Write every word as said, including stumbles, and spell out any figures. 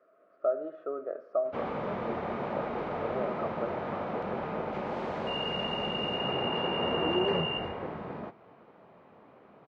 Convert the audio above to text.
Studies show that sounds of music only accompany concentration.